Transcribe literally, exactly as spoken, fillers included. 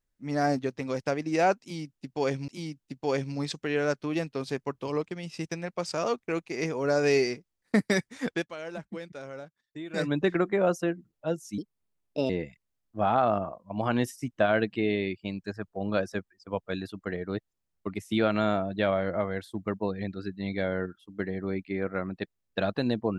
mira, yo tengo esta habilidad y tipo es, y, tipo es muy superior a la tuya, entonces por todo lo que me hiciste en el pasado, creo que es hora de, de pagar las cuentas, ¿verdad? Sí, realmente creo que va a ser así. Eh, va, vamos a necesitar que gente se ponga ese, ese papel de superhéroe, porque sí van a, ya va a haber superpoderes, entonces tiene que haber superhéroes que realmente traten de poner